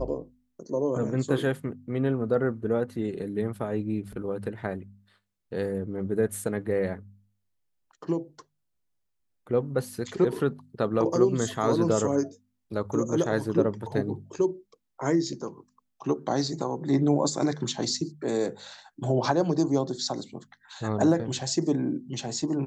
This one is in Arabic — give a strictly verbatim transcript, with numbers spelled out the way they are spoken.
طبعا اطلع يعني. طب انت سوري. شايف م- مين المدرب دلوقتي اللي ينفع يجي في الوقت الحالي، آه، من بداية السنة الجاية يعني؟ كلوب. كلوب؟ بس ك- كلوب افرض، طب لو او كلوب الونسو مش او عاوز الونسو يدرب، عادي. لو كلوب لا مش لا، هو عايز كلوب، يدرب تاني؟ هو كلوب عايز يدرب. كلوب عايز يدرب لانه هو اصلا قال لك مش هيسيب. آه، هو حاليا مدير رياضي في سالزبورج. اه انا قال لك فاهم. مش هيسيب ال... مش هيسيب